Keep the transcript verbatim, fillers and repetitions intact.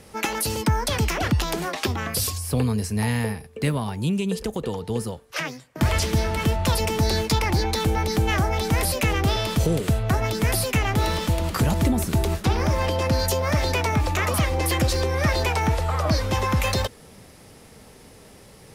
そうなんですね。では人間に一言をどうぞ。はい。ほう。食らってます？